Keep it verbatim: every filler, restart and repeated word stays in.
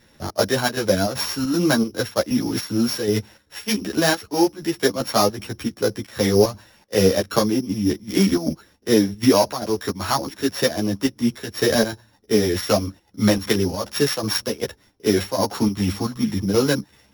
Og det har det været, siden man fra E U's side sagde, fint, lad os åbne de femogtredive kapitler, det kræver øh, at komme ind i, i E U. Øh, vi opretter Københavnskriterierne, det er de kriterier, øh, som man skal leve op til som stat, øh, for at kunne blive fuldgyldigt medlem.